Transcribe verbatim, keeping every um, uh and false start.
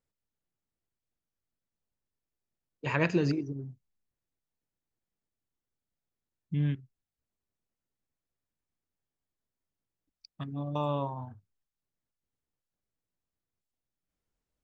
دي حاجات لذيذة. امم. اه.